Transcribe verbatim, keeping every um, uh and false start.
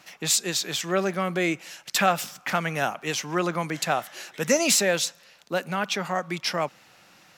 It's, it's, it's really going to be tough coming up. It's really going to be tough. But then he says, let not your heart be troubled.